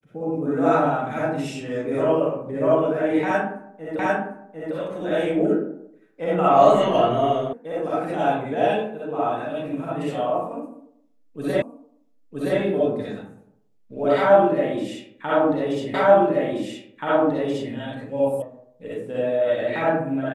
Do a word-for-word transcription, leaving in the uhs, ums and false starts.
تكون كلها محدش بيراقب بيراقب اي حد، انت حد انت تدخل اي مول، اطلع اه طبعا اه اطلع كده على الجبال، اطلع على اماكن محدش يعرفها، وزي وزي الفل كده، وحاول تعيش حاول تعيش حاول تعيش حاول تعيش هناك، توفر لحد ما